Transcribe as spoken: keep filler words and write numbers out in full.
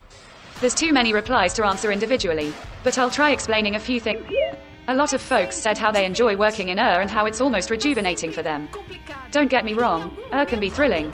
There's too many replies to answer individually, but I'll try explaining a few things. A lot of folks said how they enjoy working in U R and how it's almost rejuvenating for them. Don't get me wrong, U R can be thrilling,